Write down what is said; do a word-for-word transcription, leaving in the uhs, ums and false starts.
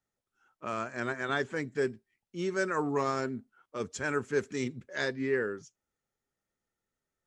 Uh, and, and I think that even a run of ten or fifteen bad years